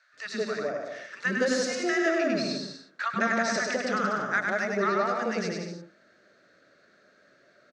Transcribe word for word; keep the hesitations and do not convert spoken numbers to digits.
This way. And then the same enemies come back a second time after they robbed them and they